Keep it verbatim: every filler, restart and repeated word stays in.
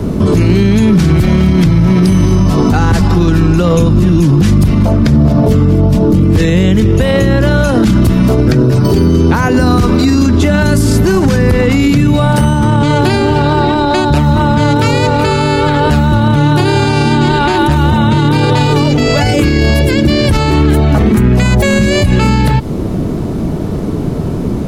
Mm-hmm. I couldn't love you any better. I love you just the way you are.